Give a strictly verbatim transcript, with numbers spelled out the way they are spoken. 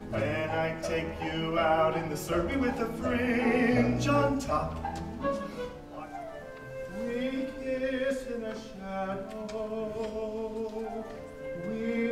When I take you out in the surrey with a fringe on top, we kiss in a shadow. We